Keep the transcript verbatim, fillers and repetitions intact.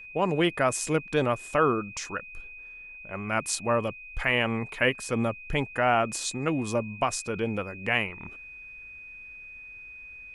One week I slipped in a third trip, and that's where the pancakes and the pink-eyed snoozer busted into the game.